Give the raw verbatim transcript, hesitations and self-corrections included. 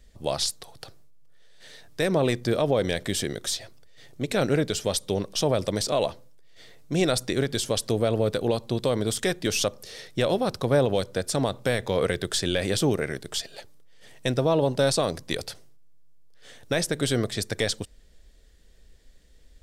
vastuuta. Teemaan liittyy avoimia kysymyksiä. Mikä on yritysvastuun soveltamisala? Mihin asti yritysvastuuvelvoite ulottuu toimitusketjussa ja ovatko velvoitteet samat P K-yrityksille ja suuryrityksille? Entä valvonta ja sanktiot? Näistä kysymyksistä keskustellaan.